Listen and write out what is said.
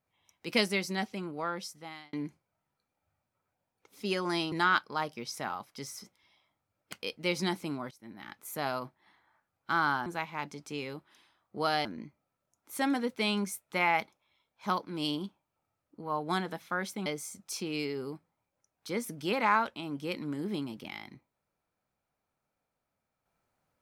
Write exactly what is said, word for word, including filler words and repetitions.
Because there's nothing worse than feeling not like yourself. Just, it, there's nothing worse than that. So, uh, things I had to do was some of the things that helped me. Well, one of the first things is to just get out and get moving again.